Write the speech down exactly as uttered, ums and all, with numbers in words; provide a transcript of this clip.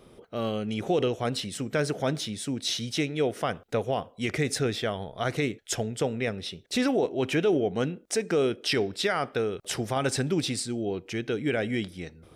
呃，你获得缓起诉，但是缓起诉期间又犯的话，也可以撤销哦，还可以从重量刑。其实我我觉得我们这个酒驾的处罚的程度，其实我觉得越来越严。